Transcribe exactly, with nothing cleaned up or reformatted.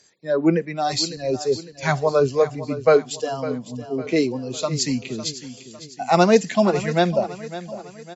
You know, wouldn't it be nice, you know, to, to have one of those lovely big boats down on Torquay, one of those Sunseekers? And I made the comment, if you remember,